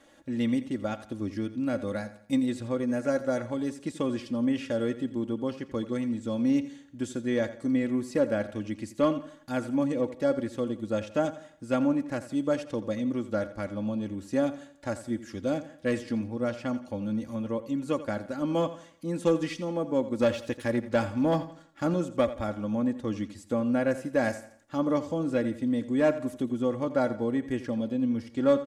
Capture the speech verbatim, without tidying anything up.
لیمیتی وقت وجود ندارد. این اظهار نظر در حالی است که سازشنامه شرایط بود و باش پایگاه نظامی دویست و یکم روسیه در تاجیکستان از ماه اکتبر سال گذشته زمان تصویبش تا به امروز در پارلمان روسیه تصویب شده، رئیس جمهورش هم قانون آن را امضا کرده، اما این سازشنامه با گذشت قریب ده ماه هنوز به پارلمان تاجیکستان نرسیده است. همراه خان ظریفی میگوید گفتگوزارها درباره پیش آمدن مشکلات